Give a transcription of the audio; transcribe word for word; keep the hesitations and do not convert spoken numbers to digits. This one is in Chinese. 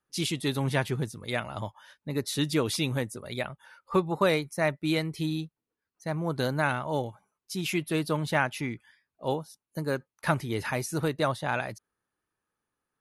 继续追踪下去会怎么样啦齁，那个持久性会怎么样，会不会在 B N T 在莫德纳哦继续追踪下去哦，那个抗体也还是会掉下来。